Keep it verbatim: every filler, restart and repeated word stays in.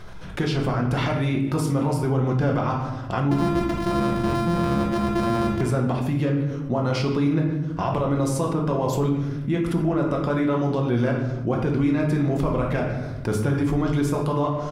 كشف عن تحري قسم الرصد والمتابعة عن مركزا بحثيا وناشطين عبر منصات التواصل يكتبون تقارير مضللة وتدوينات مفبركة تستهدف مجلس القضاء